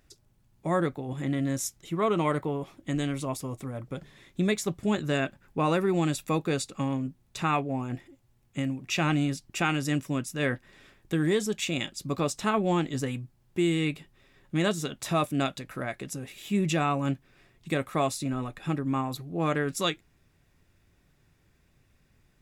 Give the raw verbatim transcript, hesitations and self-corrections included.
article, and in this, he wrote an article, and then there's also a thread, but he makes the point that while everyone is focused on Taiwan and Chinese China's influence there, there is a chance, because Taiwan is a big, I mean, that's a tough nut to crack. It's a huge island. You got to cross, you know, like one hundred miles of water. It's like,